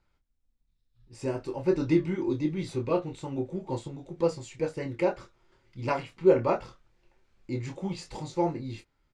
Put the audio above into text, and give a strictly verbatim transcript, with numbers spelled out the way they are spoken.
C'est un t- en fait, au début, au début, il se bat contre Son Goku. Quand Son Goku passe en Super Saiyan quatre, il n'arrive plus à le battre. Et du coup, il se transforme. Il,